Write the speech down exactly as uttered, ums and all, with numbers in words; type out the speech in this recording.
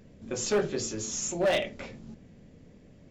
The surface is slick.